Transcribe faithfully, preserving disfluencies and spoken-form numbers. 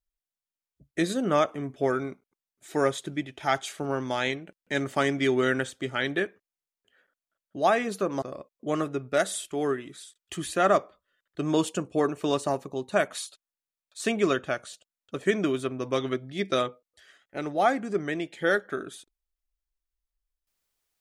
Is it not important for us to be detached from our mind and find the awareness behind it? Why is the Mahabharata one of the best stories to set up the most important philosophical text, singular text, of Hinduism, the Bhagavad Gita, and why do the many characters